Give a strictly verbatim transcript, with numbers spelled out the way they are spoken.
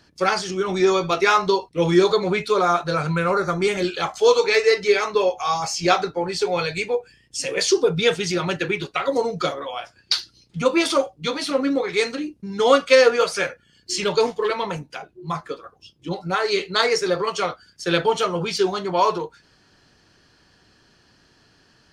Francis subieron un video de él bateando, los videos que hemos visto de, la, de las menores también, el, la foto que hay de él llegando a Seattle para unirse con el equipo, se ve súper bien físicamente, Pito, está como nunca, bro. Yo pienso, yo pienso lo mismo que Kendrick, no en qué debió hacer, sino que es un problema mental, más que otra cosa. Yo, nadie, nadie se le poncha, se le ponchan los bíceps de un año para otro.